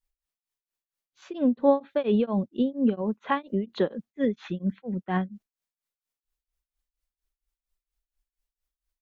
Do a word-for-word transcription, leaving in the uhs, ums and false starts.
信托费用应由参与者自行负担。